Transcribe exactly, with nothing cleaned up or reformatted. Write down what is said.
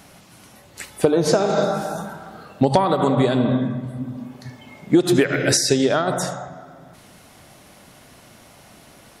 فالإنسان مطالب بأن يتبع السيئات